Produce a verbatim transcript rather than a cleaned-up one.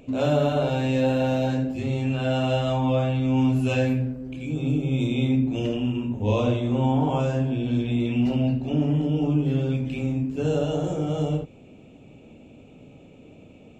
آياتنا ويزكيكم ويعلمكم الكتاب